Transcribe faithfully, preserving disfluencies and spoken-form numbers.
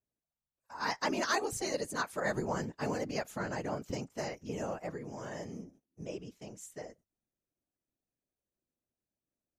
I, I mean, I will say that it's not for everyone. I want to be upfront. I don't think that, you know, everyone maybe thinks that